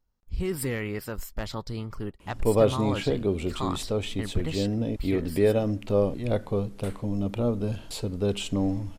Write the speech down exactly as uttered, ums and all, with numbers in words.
poważniejszego w rzeczywistości codziennej i odbieram to jako taką naprawdę serdeczną